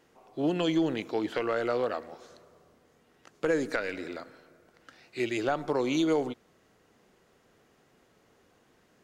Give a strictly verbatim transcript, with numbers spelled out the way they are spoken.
uno y único, y solo a Él adoramos. Prédica del Islam. El Islam prohíbe obligar